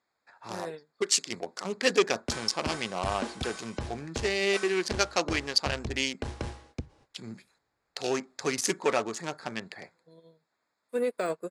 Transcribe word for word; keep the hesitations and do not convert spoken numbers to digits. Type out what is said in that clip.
아 네. 솔직히 뭐 깡패들 같은 사람이나 진짜 좀 범죄를 생각하고 있는 사람들이 좀 더 더 있을 거라고 생각하면 돼. 어 그니까요. 그